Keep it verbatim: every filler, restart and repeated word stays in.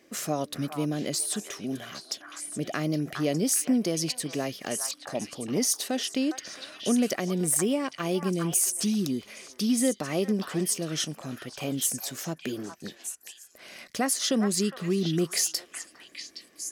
Fort, mit wem man es zu tun hat. Mit einem Pianisten, der sich zugleich als Komponist versteht und mit einem sehr eigenen Stil, diese beiden künstlerischen Kompetenzen zu verbinden. Klassische Musik remixed.